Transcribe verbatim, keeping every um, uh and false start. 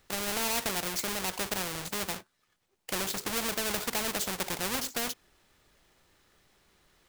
relacionada con la revisión de la Cochrane nos diga que los estudios metodológicamente son poco robustos,